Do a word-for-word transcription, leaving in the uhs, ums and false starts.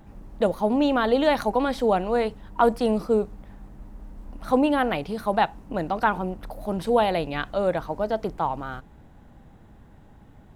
เดี๋ยวเขามีมาเรื่อยๆเขาก็มาชวนเว้ยเอาจริงคือเขามีงานไหนที่เขาแบบเหมือนต้องการคนช่วยอะไรอย่างเงี้ยเออเดี๋ยวเขาก็จะติดต่อมา